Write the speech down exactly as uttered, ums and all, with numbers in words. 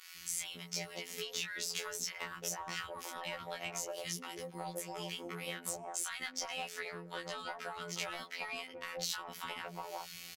Same intuitive features, trusted apps, and powerful analytics used by the world's leading brands. Sign up today for your one dollar per month trial period at Shopify dot com.